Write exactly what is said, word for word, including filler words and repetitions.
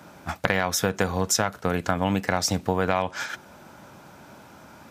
prejav svätého Otca, ktorý tam veľmi krásne povedal: